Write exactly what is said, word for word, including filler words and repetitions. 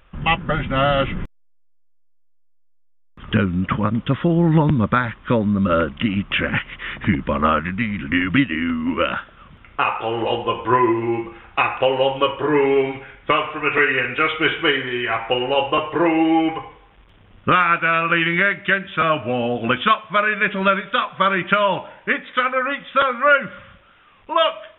my business. Don't want to fall on my back on the muddy track. Hoo-ba-la-dee-dee-doo-be-doo. Apple on the broom, apple on the broom. Fell from a tree and just missed me, the apple on the broom. Ladder leaning against the wall. It's not very little and it's not very tall. It's trying to reach the roof. Look!